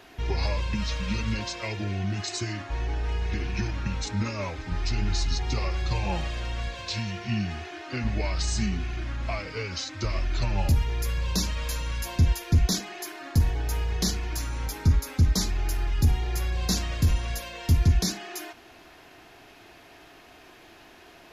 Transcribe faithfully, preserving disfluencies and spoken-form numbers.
For hot beats for your next album or mixtape, get your beats now from Genesis dot com. G E N Y C I S dot com.